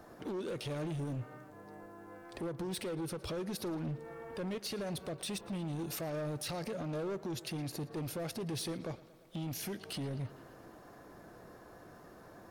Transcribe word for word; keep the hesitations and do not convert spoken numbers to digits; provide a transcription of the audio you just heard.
ud af kærligheden. Det var budskabet fra prædikestolen, da Midtsjællands Baptistmenighed fejrede takke- og nadvergudstjeneste den første december i en fyldt kirke.